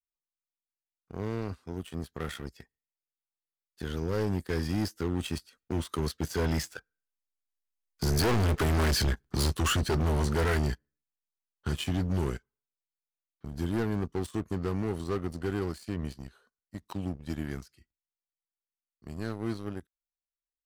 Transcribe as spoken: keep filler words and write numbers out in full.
О, лучше не спрашивайте. Тяжела и неказиста участь узкого специалиста. Сделали, понимаете ли, затушить одно возгорание. Очередное. В деревне на полсотни домов за год сгорело семь из них. И клуб деревенский. Меня вызвали,